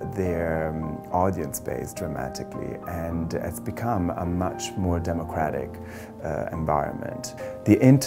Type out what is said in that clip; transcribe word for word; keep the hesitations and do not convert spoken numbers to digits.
their audience base dramatically, and it's become a much more democratic uh, environment. The